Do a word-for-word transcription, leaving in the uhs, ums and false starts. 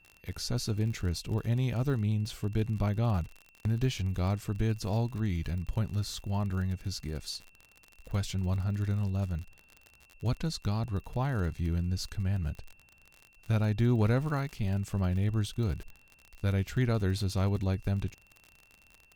excessive interest, or any other means forbidden by God. In addition, God forbids all greed and pointless squandering of his gifts. Question one hundred eleven. What does God require of you in this commandment? That I do whatever I can for my neighbor's good, that I treat others as I would like them to.